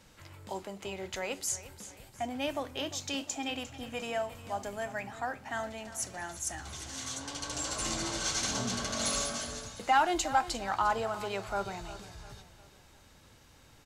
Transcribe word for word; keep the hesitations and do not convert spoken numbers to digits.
open theater drapes, and enable H D ten eighty p video while delivering heart-pounding surround sound. Without interrupting your audio and video programming.